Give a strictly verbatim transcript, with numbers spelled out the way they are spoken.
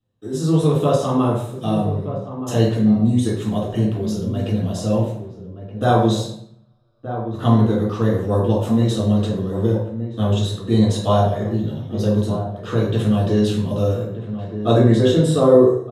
This is also the first time I've um, taken music from other people instead of making it myself. That was becoming a bit of a creative roadblock for me, so I wanted to remove it. And I was just being inspired by it, you know. I was able to create different ideas from other other musicians. So